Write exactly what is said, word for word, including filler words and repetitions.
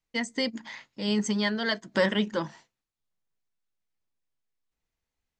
Ya estoy eh, enseñándole a tu perrito.